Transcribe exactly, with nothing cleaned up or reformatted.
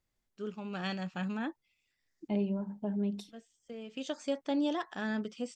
دول هم انا فاهمة. ايوه فاهمكي. بس في شخصيات تانية لا، انا بتحس